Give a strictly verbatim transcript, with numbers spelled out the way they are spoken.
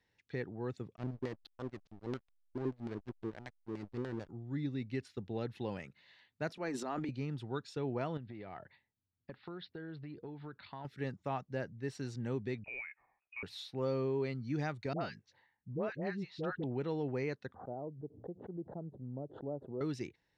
pit worth of undead target to work towards you as if they're actually there, that really gets the blood flowing. That's why zombie games work so well in V R. At first, there's the overconfident thought that this is no big deal, or slow, and you have guns. But as you start to whittle away at the crowd, the picture becomes much less rosy.